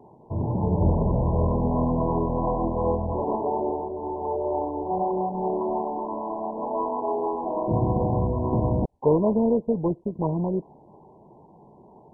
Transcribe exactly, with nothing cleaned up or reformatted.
corona ভাইরাসের বৈশ্বিক মহামারী